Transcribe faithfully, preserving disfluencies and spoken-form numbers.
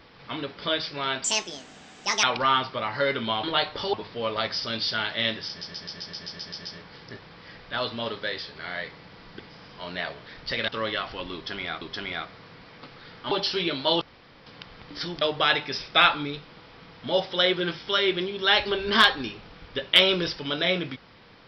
I'm the punchline champion. Y'all got rhymes, but I heard them all. I'm like Poe before, like Sunshine Anderson. That was motivation, alright? On that one. Check it out. Throw y'all for a loop. Check me out. Check me out. I'm poetry and motion. Nobody can stop me. More flavor than flavor, and you lack monotony. The aim is for my name to be